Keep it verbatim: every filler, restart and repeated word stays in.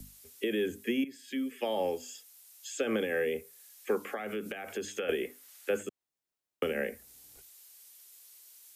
It is the Sioux Falls Seminary for private Baptist study. That's the seminary.